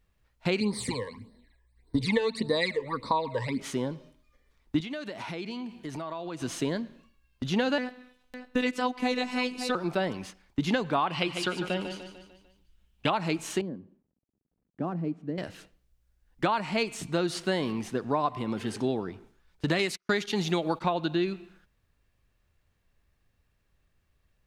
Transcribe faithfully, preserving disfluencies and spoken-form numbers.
Hating sin. Did you know today that we're called to hate sin? Did you know that hating is not always a sin? Did you know that? That it's okay to hate certain things. Did you know God hates hate certain, certain things? things? God hates sin. God hates death. God hates those things that rob him of his glory. Today as Christians, you know what we're called to do?